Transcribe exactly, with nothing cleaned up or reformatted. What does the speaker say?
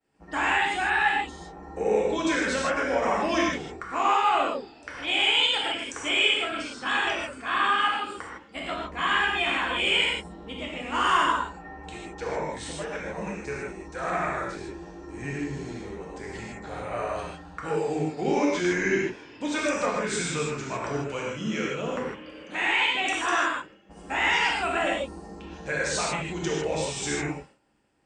Dez! O Cutter, você vai demorar muito? Vou! Ainda preciso lixar meus cabos, retocar minha raiz e depilar! Que droga, isso vai levar uma eternidade. Ih, eu vou ter que encarar. Ô, Cutter, você não tá precisando de uma companhia, não? Vem pensar! Espera, sua vez! É, sabe, Cutter, eu posso ser um